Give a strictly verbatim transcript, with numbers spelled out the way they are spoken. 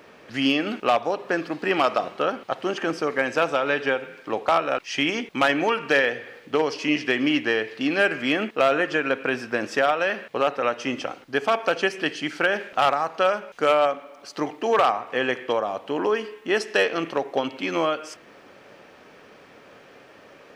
vin la vot pentru prima dată atunci când se organizează alegeri locale și mai mult de douăzeci și cinci de mii de tineri vin la alegerile prezidențiale odată la cinci ani. De fapt, aceste cifre arată că structura electoratului este într-o continuă